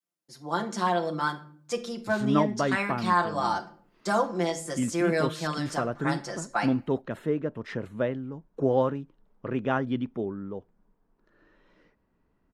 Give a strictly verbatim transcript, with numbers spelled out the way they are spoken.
Just one title a month to keep from the entire catalog. Don't miss The Serial Killer's Apprentice by... Non tocca fegato, cervello, cuori, rigaglie di pollo.